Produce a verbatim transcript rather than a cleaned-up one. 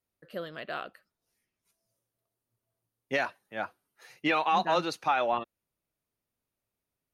for killing my dog. Yeah, yeah. You know, I'll, I'll just pile on.